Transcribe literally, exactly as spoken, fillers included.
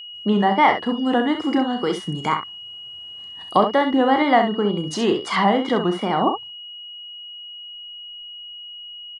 미나가 동물원을 구경하고 있습니다. 어떤 대화를 나누고 있는지 잘 들어보세요.